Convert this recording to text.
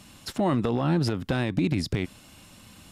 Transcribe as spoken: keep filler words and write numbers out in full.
transformed the lives of diabetes patients.